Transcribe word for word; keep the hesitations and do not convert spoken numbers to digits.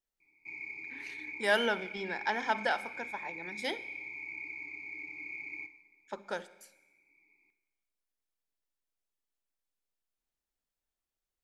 يلا بينا، انا هبدأ افكر في حاجة. ماشي، فكرت.